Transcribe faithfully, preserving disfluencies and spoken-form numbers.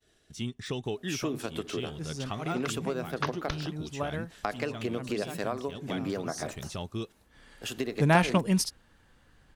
Su infraestructura. Y no se puede hacer por carta. Aquel que no quiere hacer algo envía una carta. Eso tiene que estar en